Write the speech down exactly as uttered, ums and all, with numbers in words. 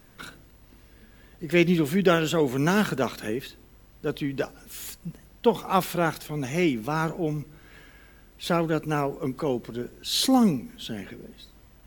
Ik weet niet of u daar eens over nagedacht heeft, dat u da- toch afvraagt van, hé, hey, waarom zou dat nou een koperen slang zijn geweest?